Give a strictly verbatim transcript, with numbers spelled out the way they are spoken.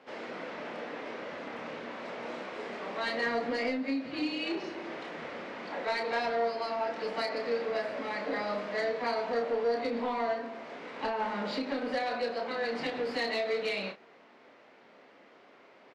Right now is my M V Ps. I brag about her a lot, just like I do the rest of my girls. Very proud of her for working hard. Um, she comes out, gives one hundred ten percent every game.